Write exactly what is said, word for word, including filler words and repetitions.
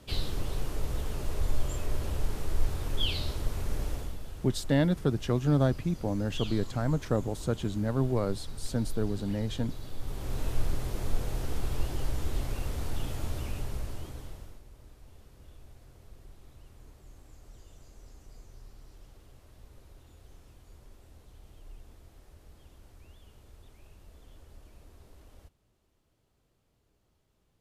which standeth for the children of thy people, and there shall be a time of trouble such as never was since there was a nation.